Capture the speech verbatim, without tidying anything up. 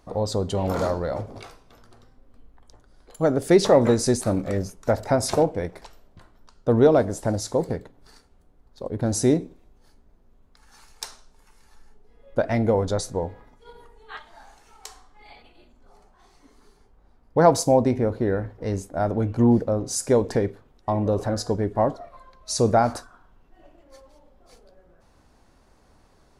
Also join with our rail. Okay, the feature of this system is that telescopic. The rail leg is telescopic. So you can see the angle adjustable. We have small detail here is that we glued a scale tape on the telescopic part so that